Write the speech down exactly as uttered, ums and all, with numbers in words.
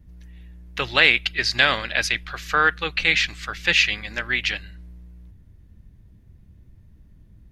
The lake is known as a preferred location for fishing in the region.